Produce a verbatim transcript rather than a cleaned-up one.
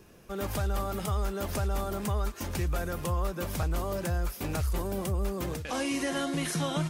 فنان حال فنان مال که بر باد فنا رفت نخور. آی دلم میخواد